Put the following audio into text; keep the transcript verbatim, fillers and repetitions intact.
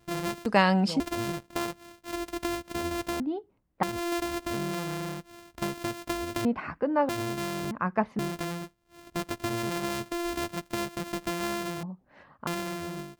수강신 다 끝나고 아깝습니다.